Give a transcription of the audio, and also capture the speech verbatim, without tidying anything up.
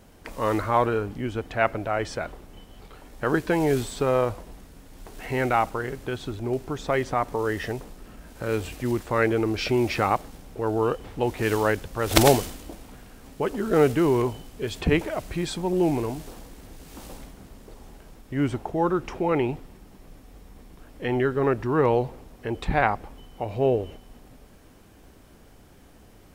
on how to use a tap and die set. Everything is uh, hand operated. This is no precise operation as you would find in a machine shop where we're located right at the present moment. What you're going to do is take a piece of aluminum, use a quarter twenty, and you're going to drill and tap a hole.